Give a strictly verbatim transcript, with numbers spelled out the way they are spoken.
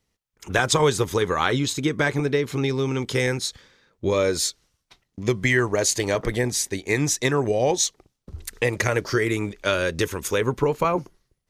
that's always the flavor I used to get back in the day from the aluminum cans, was the beer resting up against the ins, inner walls and kind of creating a different flavor profile.